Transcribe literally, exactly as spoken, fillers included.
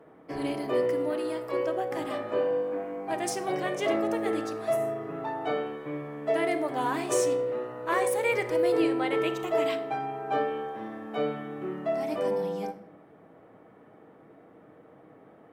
触れるぬくもりや言葉から私も感じることができます。誰もが愛し愛されるために生まれてきたから。誰かの言う